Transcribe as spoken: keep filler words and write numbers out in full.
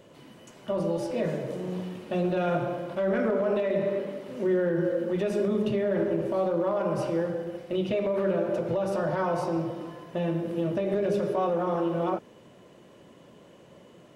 I was a little scared. And uh, I remember one day we were we just moved here, and, and Father Ron was here, and he came over to, to bless our house, and and you know, thank goodness for Father Ron. You know. I,